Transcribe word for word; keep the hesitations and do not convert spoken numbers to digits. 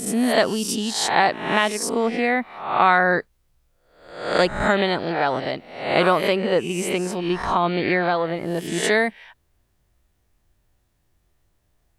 that we teach at magic school here are like permanently relevant. I don't think that these things will become irrelevant in the future.